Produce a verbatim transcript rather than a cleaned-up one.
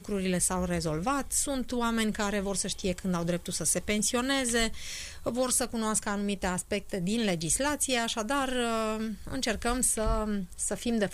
lucrurile s-au rezolvat. Sunt oameni care vor să știe când au dreptul să se pensioneze, vor să cunoască anumite aspecte din legislație, așadar încercăm să, să fim de